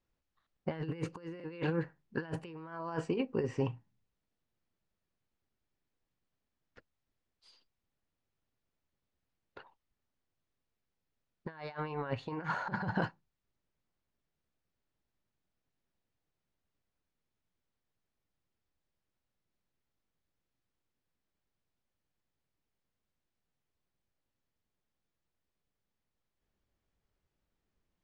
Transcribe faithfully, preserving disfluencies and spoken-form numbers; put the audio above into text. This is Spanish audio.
Ya después de ver lastimado así, pues sí. No, ya me imagino.